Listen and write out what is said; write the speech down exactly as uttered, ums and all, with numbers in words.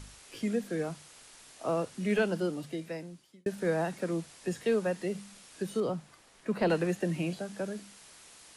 kildefører. Og lytterne ved måske ikke, hvad en kildefører er. Kan du beskrive, hvad det betyder? Du kalder det vist en handler, gør du ikke?